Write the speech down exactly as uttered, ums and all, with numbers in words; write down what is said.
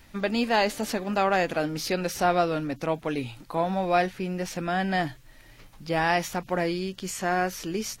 Bienvenida a esta segunda hora de transmisión de sábado en Metrópoli. ¿Cómo va el fin de semana? ¿Ya está por ahí quizás listo